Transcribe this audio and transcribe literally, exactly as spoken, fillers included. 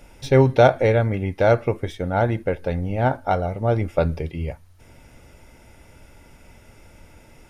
Ceuta era militar professional i pertanyia a l'arma d'infanteria.